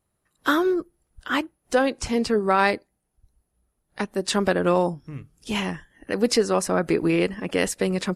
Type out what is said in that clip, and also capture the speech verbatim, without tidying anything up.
Um, I don't tend to write at the trumpet at all. Hmm. Yeah, which is also a bit weird, I guess, being a trumpet